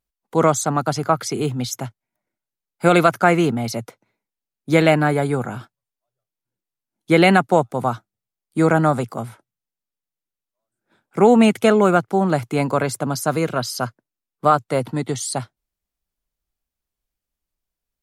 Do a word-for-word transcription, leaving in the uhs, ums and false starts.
Purossa makasi kaksi ihmistä. He olivat kai viimeiset, Jelena ja Jura. Jelena Popova, Jura Novikov. Ruumiit kelluivat puunlehtien koristamassa virrassa, vaatteet mytyssä.